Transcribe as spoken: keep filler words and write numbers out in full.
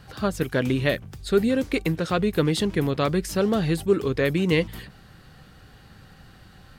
हासिल कर ली है। सऊदी अरब के इंतखाबी कमीशन के मुताबिक सलमा हिजबुल उतैबी ने